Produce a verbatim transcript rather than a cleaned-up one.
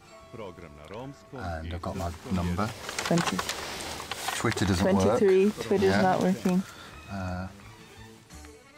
And I've got my number. twenty. Twitter doesn't work. twenty-three. Twitter's yeah. not working. Uh,